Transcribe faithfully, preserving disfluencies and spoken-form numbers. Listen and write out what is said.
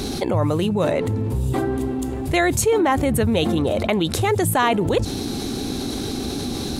it normally would. There are two methods of making it, and we can't decide which